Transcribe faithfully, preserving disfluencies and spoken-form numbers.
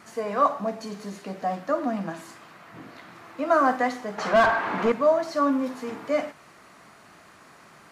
性を用い続けたいと思います。今私たちはデボーションについて